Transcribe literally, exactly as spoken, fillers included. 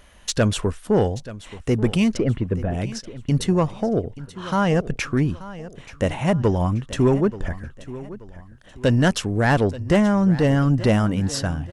stumps were full, they began to empty the bags into a hole high up a tree that had belonged to a woodpecker. The nuts rattled down, down, down inside.